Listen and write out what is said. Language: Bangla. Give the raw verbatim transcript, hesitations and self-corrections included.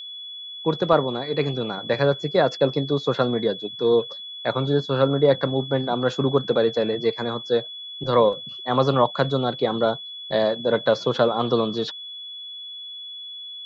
করতে পারবো না এটা কিন্তু না। দেখা যাচ্ছে কি আজকাল কিন্তু সোশ্যাল মিডিয়ার যুগ তো। এখন যদি সোশ্যাল মিডিয়া একটা মুভমেন্ট আমরা শুরু করতে পারি চাইলে, যেখানে হচ্ছে ধরো অ্যামাজন রক্ষার জন্য আর কি আমরা আহ, ধরো একটা সোশ্যাল আন্দোলন যে